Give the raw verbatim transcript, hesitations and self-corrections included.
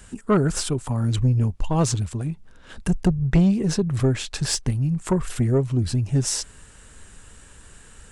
the Earth, so far as we know positively, that the bee is adverse to stinging for fear of losing his